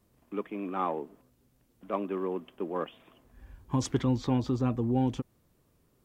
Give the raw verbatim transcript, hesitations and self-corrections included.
Looking now down the road to the worst. Hospital sources at the Walter